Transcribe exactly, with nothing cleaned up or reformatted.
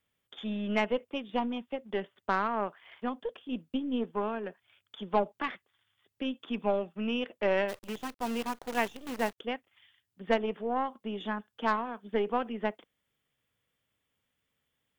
qui n'avaient peut-être jamais fait de sport. Ils ont tous les bénévoles qui vont participer, qui vont venir, euh, les gens qui vont venir encourager les athlètes. Vous allez voir des gens de cœur, vous allez voir des athlètes